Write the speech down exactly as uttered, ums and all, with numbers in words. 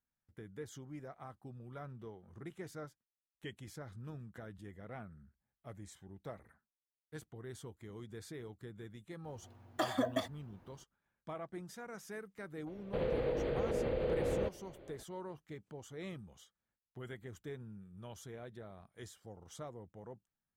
de su vida acumulando riquezas que quizás nunca llegarán a disfrutar. Es por eso que hoy deseo que dediquemos algunos minutos para pensar acerca de uno de los más preciosos tesoros que poseemos. Puede que usted no se haya esforzado por obtener